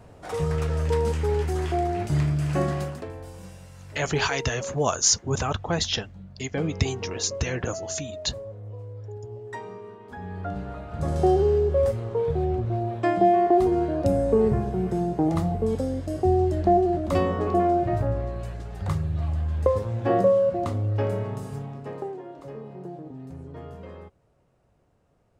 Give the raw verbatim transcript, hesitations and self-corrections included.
Every high dive was, without question, a very dangerous daredevil feat.